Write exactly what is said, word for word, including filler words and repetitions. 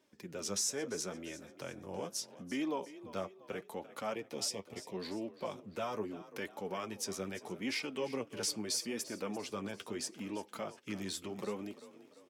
da za sebe zamijene taj novac, bilo da preko Caritasa, preko župa daruju te kovanice za neko više dobro, jer smo i svjesni da možda netko iz Iloka ili iz Dubrovnika